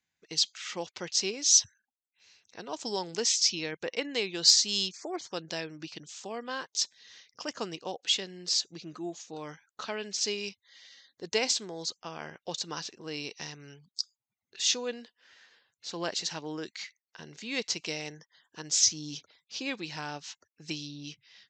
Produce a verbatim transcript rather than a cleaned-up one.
is properties. An awful long list here, but in there you'll see fourth one down, we can format, click on the options, we can go for currency. The decimals are automatically um, shown, so let's just have a look and view it again and see here we have the